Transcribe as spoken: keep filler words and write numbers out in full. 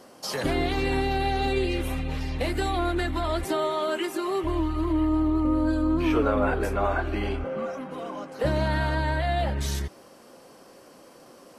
شدم اهل نااهلی